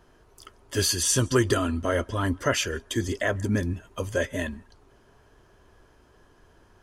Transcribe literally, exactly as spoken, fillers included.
This is simply done by applying pressure to the abdomen of the hen.